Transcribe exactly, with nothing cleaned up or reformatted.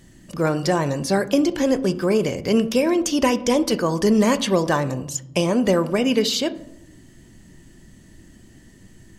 Grown diamonds are independently graded and guaranteed identical to natural diamonds, and they're ready to ship.